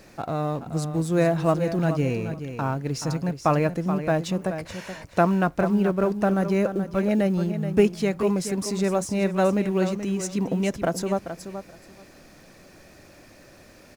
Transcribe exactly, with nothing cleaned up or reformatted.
vzbuzuje hlavně tu naději. A když se řekne paliativní péče, tak tam na první dobrou ta naděje úplně není. Byť jako myslím si, že vlastně je velmi důležitý s tím umět pracovat.